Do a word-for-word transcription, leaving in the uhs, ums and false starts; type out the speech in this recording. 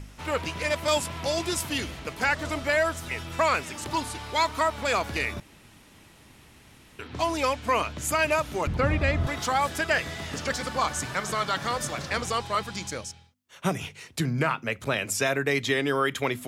Of the N F L's oldest feud, the Packers and Bears in Prime's exclusive wildcard playoff game. Only on Prime. Sign up for a thirty-day free trial today. Restrictions apply. See Amazon.com slash Amazon Prime for details. Honey, do not make plans Saturday, January twenty-fourth.